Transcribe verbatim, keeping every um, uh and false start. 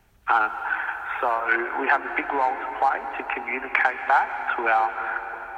Uh, so we have a big role to play to communicate that to our